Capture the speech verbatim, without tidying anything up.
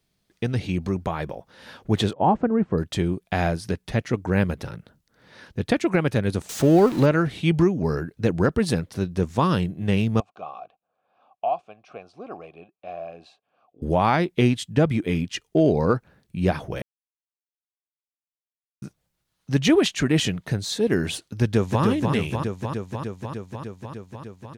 in the Hebrew Bible, which is often referred to as the Tetragrammaton. The Tetragrammaton is a four-letter Hebrew word that represents the divine name of God, often transliterated as Y H W H or Yahweh. The Jewish tradition considers the divine name